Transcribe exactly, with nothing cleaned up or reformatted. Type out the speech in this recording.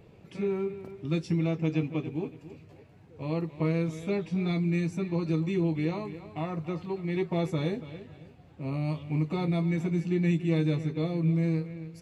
लक्ष्य मिला था जनपद को, और पैंसठ नॉमिनेशन बहुत जल्दी हो गया। आठ दस लोग मेरे पास आए, आ, उनका नॉमिनेशन इसलिए नहीं किया जा सका, उनमें